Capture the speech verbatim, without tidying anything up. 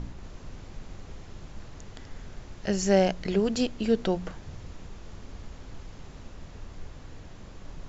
the люди ютуб